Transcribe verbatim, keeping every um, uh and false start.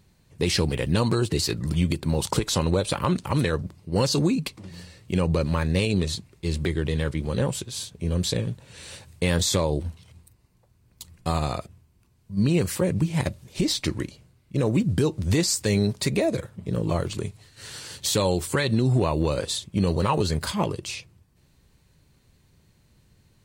They showed me the numbers. They said, you get the most clicks on the website. I'm I'm there once a week, you know, but my name is, is bigger than everyone else's. You know what I'm saying? And so uh, me and Fred, we have history. You know, we built this thing together, you know, largely. So Fred knew who I was. You know, when I was in college,